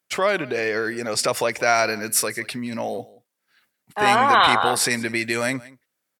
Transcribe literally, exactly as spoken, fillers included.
try today, or, you know, stuff like that. And it's like a communal thing ah. that people seem to be doing.